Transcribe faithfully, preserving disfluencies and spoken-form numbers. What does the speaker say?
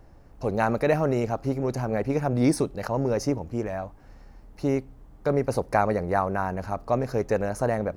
ผลงานมันก็ได้เท่านี้ครับพี่ก็ไม่รู้จะทำไงพี่ก็ทำดีที่สุดในคำว่ามืออาชีพของพี่แล้วพี่ก็มีประสบการณ์มาอย่างยาวนานนะครับก็ไม่เคยเจอนักแสดงแบบ